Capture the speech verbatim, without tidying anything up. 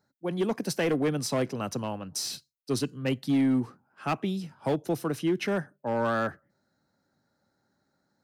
when you look at the state of women's cycling at the moment, does it make you happy, hopeful for the future, or